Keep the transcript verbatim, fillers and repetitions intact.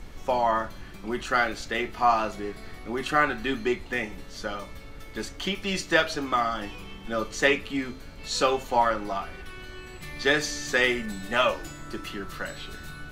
far, and we're trying to stay positive, and we're trying to do big things. So just keep these steps in mind, and they'll take you so far in life. Just say no to peer pressure.